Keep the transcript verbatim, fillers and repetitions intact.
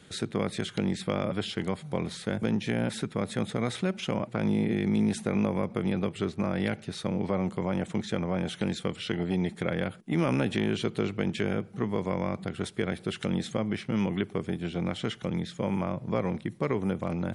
Sytuacja szkolnictwa wyższego w Polsce będzie sytuacją coraz lepszą. Pani minister Nowa pewnie dobrze zna, jakie są uwarunkowania funkcjonowania szkolnictwa wyższego w innych krajach i mam nadzieję, że też będzie próbowała także wspierać to szkolnictwo, abyśmy mogli powiedzieć, że nasze szkolnictwo ma warunki porównywalne